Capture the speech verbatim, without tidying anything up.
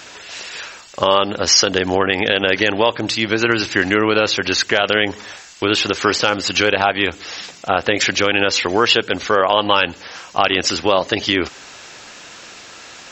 on a Sunday morning. And again, welcome to you visitors. If you're newer with us or just gathering with us for the first time, it's a joy to have you. Uh, thanks for joining us for worship and for our online audience as well. Thank you.